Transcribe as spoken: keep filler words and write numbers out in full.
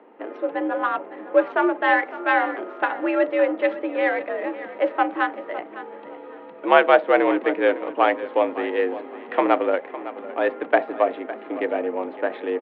within the lab with some of their experiments that we were doing just a year ago is fantastic. My advice to anyone who's thinking of applying to Swansea is come and have a look. It's the best advice you can give anyone, especially